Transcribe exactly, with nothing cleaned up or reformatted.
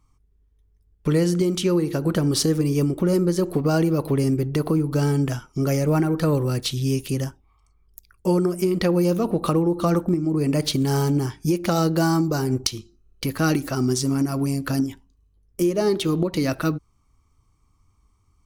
Pulezidenti Yoweri Kaguta Museveni ye mukulembeze ku baali bakulembeddeko Uganda nga yalwana lutalo lwa kiyeekera. Ono entawe yava ku kalulu ka lukumi mu lwenda kinaana ye kaagamba nti tekaali ka mazima na bwenkanya era nti Obote yakabba